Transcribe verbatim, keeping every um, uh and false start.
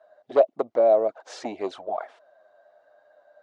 Let the bearer see his wife.